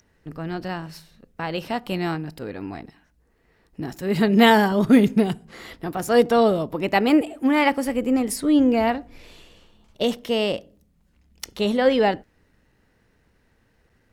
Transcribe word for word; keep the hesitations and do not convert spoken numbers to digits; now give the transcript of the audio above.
con otras parejas que no, no estuvieron buenas. No estuvieron nada buenas. Nos pasó de todo. Porque también una de las cosas que tiene el swinger es que, que es lo divertido.